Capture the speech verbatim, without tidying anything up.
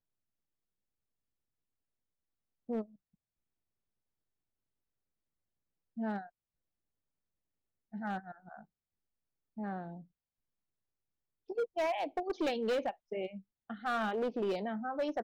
हम्म। हाँ हाँ हाँ हाँ हाँ। ठीक है, पूछ लेंगे सबसे। हाँ लिख लिए ना, हाँ वही